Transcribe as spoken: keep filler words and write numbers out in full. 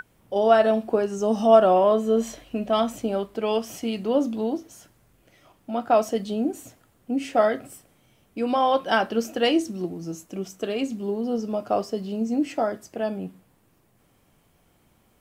ou eram coisas horrorosas. Então, assim, eu trouxe duas blusas, uma calça jeans, um shorts e uma outra... Ah, trouxe três blusas. Trouxe três blusas, uma calça jeans e um shorts pra mim.